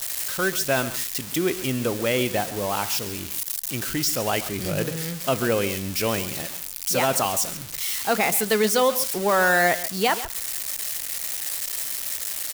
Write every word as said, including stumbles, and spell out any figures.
encourage them to do it in the way that will actually increase the likelihood mm-hmm. of really enjoying it. So yep. that's awesome. Okay, so the results were, yep.